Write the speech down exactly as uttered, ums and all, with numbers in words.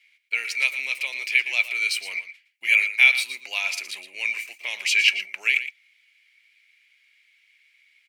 There is nothing left on the table after this one. We had an absolute blast. It was a wonderful conversation. We break